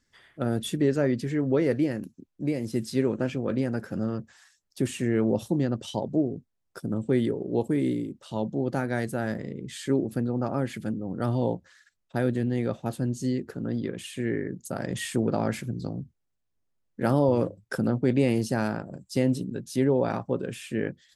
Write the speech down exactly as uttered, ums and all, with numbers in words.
呃，区别在于，就是我也练练一些肌肉，但是我练的可能就是我后面的跑步可能会有，我会跑步大概在十五分钟到二十分钟，然后还有就那个划船机可能也是在十五到二十分钟，然后可能会练一下肩颈的肌肉啊，或者是